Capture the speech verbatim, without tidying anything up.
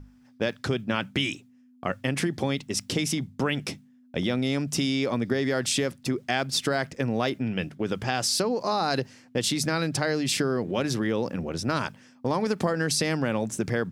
That could not be. Our entry point is Casey Brink, a young E M T on the graveyard shift to abstract enlightenment with a past so odd that she's not entirely sure what is real and what is not. Along with her partner, Sam Reynolds, the pair